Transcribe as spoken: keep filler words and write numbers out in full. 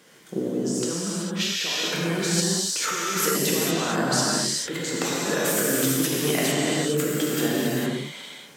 Wisdom, sharpness, truth into our lives, because upon that forgiven as we have forgiven,